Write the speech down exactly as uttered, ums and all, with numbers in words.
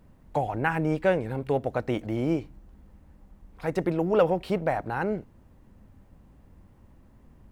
ก่อนหน้านี้ก็ยังทำตัวปกติดีใครจะไปรู้แล้วเขาคิดแบบนั้น